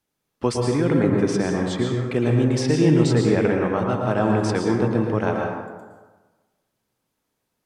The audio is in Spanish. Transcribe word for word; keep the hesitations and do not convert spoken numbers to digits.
Posteriormente se anunció que la miniserie no sería renovada para una segunda temporada.